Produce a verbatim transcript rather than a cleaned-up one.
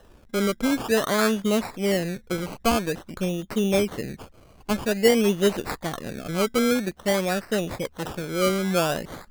when the peace your arms must win is established between the two nations, I shall then revisit Scotland, and openly declare my friendship for Sir William Wallace.